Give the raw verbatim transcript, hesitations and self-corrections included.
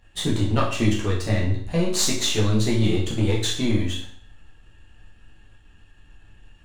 who did not choose to attend paid six shillings a year to be excused.